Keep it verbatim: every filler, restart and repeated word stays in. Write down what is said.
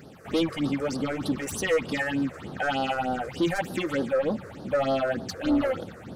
thinking he was going to be sick, and uh, he had fever though, but uh,